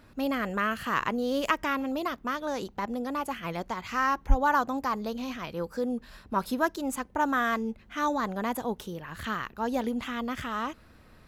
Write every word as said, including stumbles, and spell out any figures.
ไม่นานมากค่ะอันนี้อาการมันไม่หนักมากเลยอีกแป๊บนึงก็น่าจะหายแล้วแต่ถ้าเพราะว่าเราต้องการเร่งให้หายเร็วขึ้นหมอคิดว่ากินสักประมาณห้าวันก็น่าจะโอเคแล้วค่ะก็อย่าลืมทานนะคะ